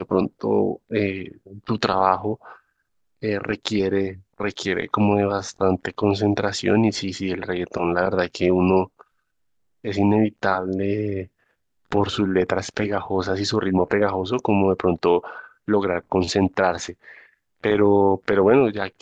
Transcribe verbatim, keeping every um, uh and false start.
de pronto eh, tu trabajo eh, requiere, requiere como de bastante concentración y sí, sí, el reggaetón, la verdad que uno es inevitable por sus letras pegajosas y su ritmo pegajoso, como de pronto lograr concentrarse. Pero, pero bueno, ya